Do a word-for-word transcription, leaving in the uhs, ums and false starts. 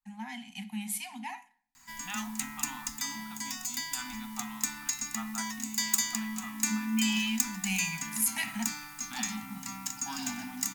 Lá, ele, ele conhecia o lugar? Não, ele falou, eu nunca vi, minha amiga falou pra gente passar aqui e eu falei, vamos. Meu Deus. Bem, foi muito